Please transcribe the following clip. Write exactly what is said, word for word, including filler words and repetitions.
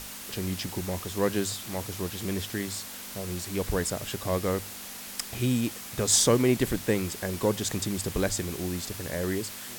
which on YouTube called Marcus Rogers, Marcus Rogers Ministries. Um, he's, he operates out of Chicago. He does so many different things, and God just continues to bless him in all these different areas.